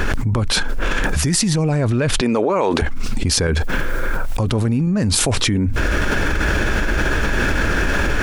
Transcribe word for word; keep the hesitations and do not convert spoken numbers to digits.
"But this is all I have left in the world," he said, "out of an immense fortune.